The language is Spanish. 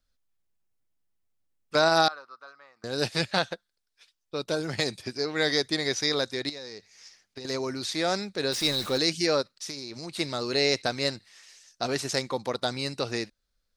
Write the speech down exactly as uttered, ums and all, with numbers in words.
Claro, totalmente. Totalmente. Seguro que tiene que seguir la teoría de, de la evolución, pero sí, en el colegio, sí, mucha inmadurez también. A veces hay comportamientos de